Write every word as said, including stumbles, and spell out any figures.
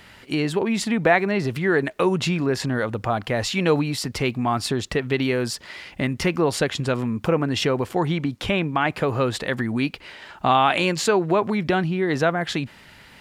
is what we used to do back in the days. If you're an O G listener of the podcast, you know we used to take Monster's tip videos and take little sections of them and put them in the show before he became my co-host every week. Uh, and so what we've done here is I've actually